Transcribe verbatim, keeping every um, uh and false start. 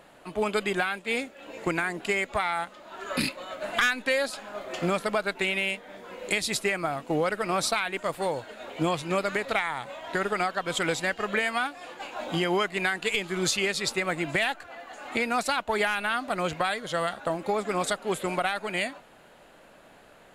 Un punto adelante con anche para antes nós estamos tendo esse sistema que agora que nós saímos para fora, nós não estamos atrás, agora que nós acabamos de solucionar o problema e agora que nós introduzir esse sistema aqui back e nós apoiamos para nós vai, então coisa que nós acostumamos com ele.